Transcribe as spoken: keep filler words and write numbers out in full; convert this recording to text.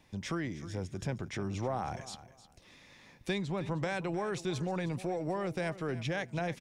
the trees as the temperatures rise. Things went from bad to worse this morning in Fort Worth after a jackknife